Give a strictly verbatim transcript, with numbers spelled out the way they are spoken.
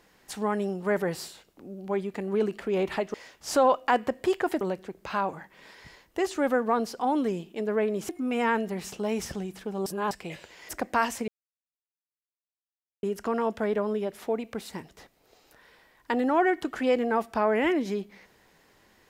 It's running rivers where you can really create hydro. So at the peak of electric power, this river runs only in the rainy season. It meanders lazily through the landscape. Its capacity, it's going to operate only at forty percent. And in order to create enough power and energy,